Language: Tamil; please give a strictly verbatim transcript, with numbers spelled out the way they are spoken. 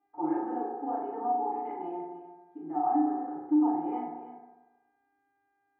குழம்புல உப்பு அதிகமா போட்டுட்டேனே, இந்த ஆளு வந்து கத்துவாரே.